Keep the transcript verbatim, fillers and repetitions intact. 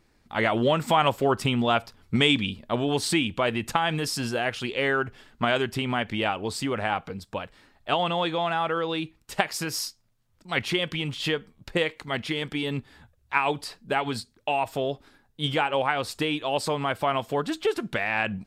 I got one Final Four team left. Maybe. We'll see. By the time this is actually aired, my other team might be out. We'll see what happens. But Illinois going out early. Texas, my championship pick, my champion out. That was awful. You got Ohio State also in my Final Four. Just, just a bad